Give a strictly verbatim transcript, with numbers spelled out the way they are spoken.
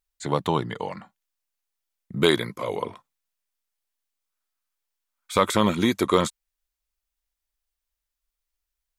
Ratkaiseva toimi on Baden-Powell. Saksan liittokansleri